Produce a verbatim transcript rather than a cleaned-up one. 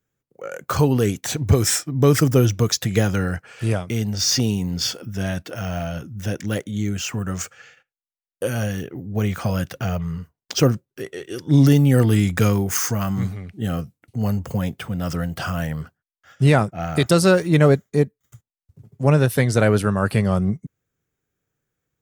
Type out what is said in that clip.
collate both both of those books together yeah. in scenes that uh, that let you sort of uh, what do you call it? Um, sort of linearly go from mm-hmm. you know one point to another in time. Yeah, uh, it does a you know it it one of the things that I was remarking on